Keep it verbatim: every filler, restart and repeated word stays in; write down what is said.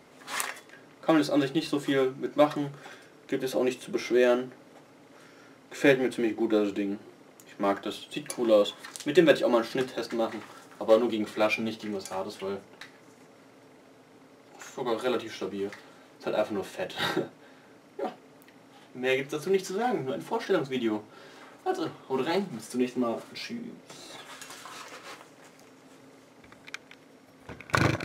Kann man jetzt an sich nicht so viel mitmachen. Gibt es auch nicht zu beschweren. Gefällt mir ziemlich gut, das Ding. Ich mag das. Sieht cool aus. Mit dem werde ich auch mal einen Schnitttest machen. Aber nur gegen Flaschen, nicht gegen was Hartes, weil... ist sogar relativ stabil. Ist halt einfach nur fett. Ja. Mehr gibt es dazu nicht zu sagen. Nur ein Vorstellungsvideo. Also, haut rein. Bis zum nächsten Mal. Tschüss.